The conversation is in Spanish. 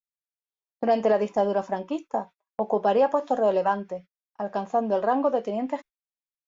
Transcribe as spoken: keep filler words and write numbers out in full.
Durante la dictadura franquista ocuparía puestos relevantes, alcanzando el rango de teniente general.